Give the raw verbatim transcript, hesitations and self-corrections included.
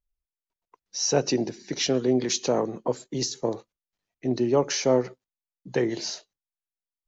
Set in the fictional English town of Eastvale in the Yorkshire Dales.